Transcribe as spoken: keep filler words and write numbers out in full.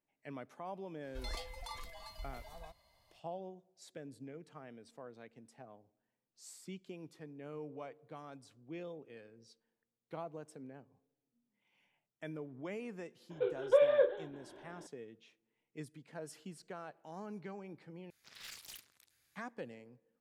And my problem is, uh, Paul spends no time, as far as I can tell, seeking to know what God's will is. God lets him know. And the way that he does that in this passage is because he's got ongoing community happening